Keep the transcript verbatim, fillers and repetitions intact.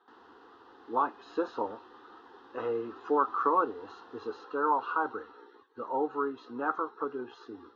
Like Sissel, a Phorcroides is a sterile hybrid. The ovaries never produce seed.